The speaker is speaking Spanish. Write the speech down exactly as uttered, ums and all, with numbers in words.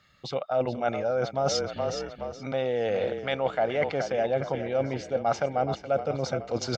a la humanidad. Es más, es más, es más me, me enojaría que se hayan comido a mis demás hermanos plátanos, entonces